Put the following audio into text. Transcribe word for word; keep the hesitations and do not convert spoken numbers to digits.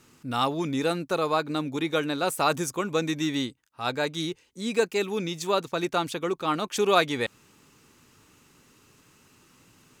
ನಾವು ನಿರಂತರವಾಗ್ ನಮ್ ಗುರಿಗಳ್ನೆಲ್ಲ ಸಾಧಿಸ್ಕೊಂಡ್ ಬಂದಿದೀವಿ, ಹಾಗಾಗಿ ಈಗ ಕೆಲ್ವು ನಿಜ್ವಾದ್ ಫಲಿತಾಂಶಗಳು ಕಾಣೋಕ್ ಶುರು ಆಗಿವೆ.